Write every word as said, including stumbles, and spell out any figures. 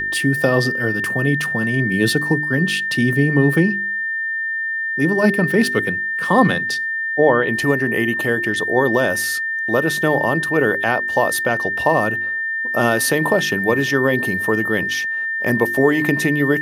two thousand or the twenty twenty musical Grinch T V movie? Leave a like on Facebook and comment. Or in two hundred eighty characters or less, let us know on Twitter at PlotSpacklePod. Uh, same question. What is your ranking for the Grinch? And before you continue, Richard,